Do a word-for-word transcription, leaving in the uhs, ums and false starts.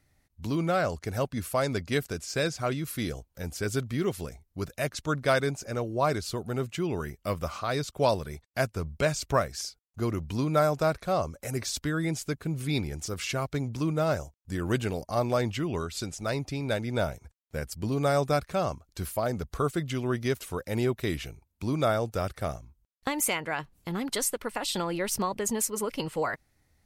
Blue Nile can help you find the gift that says how you feel and says it beautifully, with expert guidance and a wide assortment of jewelry of the highest quality at the best price. Go to Blue Nile dot com and experience the convenience of shopping Blue Nile, the original online jeweler since nineteen ninety-nine. That's Blue Nile dot com to find the perfect jewelry gift for any occasion. Blue Nile dot com. I'm Sandra, and I'm just the professional your small business was looking for.